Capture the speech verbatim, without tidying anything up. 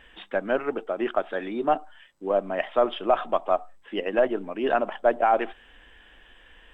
استمر بطريقة سليمة وما يحصلش لخبطة في علاج المريض. أنا بحتاج أعرف